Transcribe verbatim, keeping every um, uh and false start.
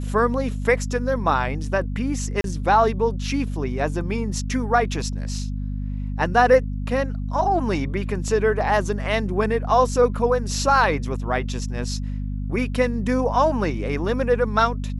firmly fixed in their minds that peace is valuable chiefly as a means to righteousness, and that it can only be considered as an end when it also coincides with righteousness, we can do only a limited amount